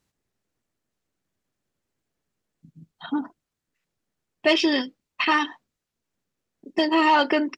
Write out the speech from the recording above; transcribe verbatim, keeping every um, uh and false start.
但是他，但他还要跟